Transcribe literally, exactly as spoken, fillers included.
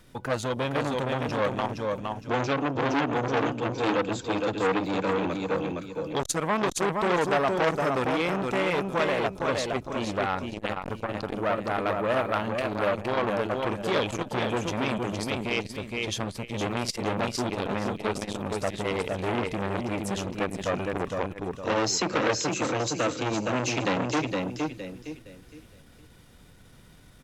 Ocaso, benvenuto, buongiorno. Buongiorno, buongiorno, buongiorno, buongiorno a tutti i radioascoltatori di Radio Marconi. Osservando tutto dalla porta d'Oriente, qual è la prospettiva per quanto riguarda la guerra, anche il ruolo della Turchia, il suo coinvolgimento, visto che ci sono stati dei missili abbattuti, almeno queste sono state le ultime notizie sul territorio turco? Eh, sì, corretto, ci sono stati due incidenti.